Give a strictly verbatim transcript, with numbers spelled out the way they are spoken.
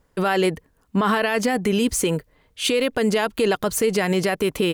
والد مہاراجہ دلیپ سنگھ شیر پنجاب کے لقب سے جانے جاتے تھے۔